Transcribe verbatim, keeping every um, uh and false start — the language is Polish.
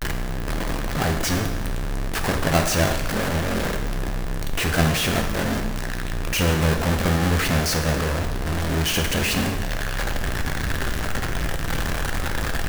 I T w korporacjach kilkanaście lat temu, czy do kontrolu finansowego jeszcze wcześniej.